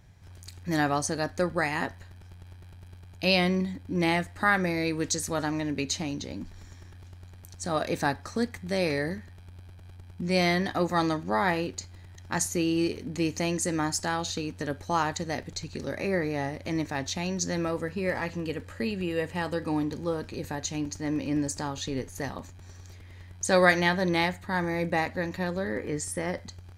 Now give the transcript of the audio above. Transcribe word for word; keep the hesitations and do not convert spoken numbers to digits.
And then I've also got the wrap and nav primary, which is what I'm going to be changing. So if I click there, then over on the right, I see the things in my style sheet that apply to that particular area, and if I change them over here, I can get a preview of how they're going to look if I change them in the style sheet itself. So right now the nav primary background color is set